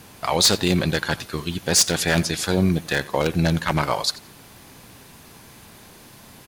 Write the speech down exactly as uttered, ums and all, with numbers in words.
außerdem in der Kategorie Bester Fernsehfilm mit der Goldenen Kamera ausgezeichnet.